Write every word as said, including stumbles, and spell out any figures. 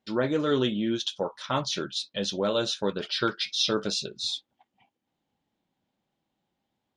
It is regularly used for concerts as well as for the church services.